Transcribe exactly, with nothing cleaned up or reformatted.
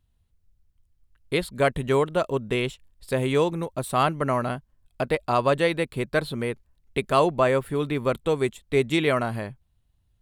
ਇਸ ਗੱਠਜੋੜ ਦਾ ਉਦੇਸ਼ ਸਹਿਯੋਗ ਨੂੰ ਅਸਾਨ ਬਣਾਉਣਾ ਅਤੇ ਆਵਾਜਾਈ ਦੇ ਖੇਤਰ ਸਮੇਤ ਟਿਕਾਊ ਬਾਇਓਫਿਊਲ ਦੀ ਵਰਤੋਂ ਵਿੱਚ ਤੇਜ਼ੀ ਲਿਆਉਣਾ ਹੈ।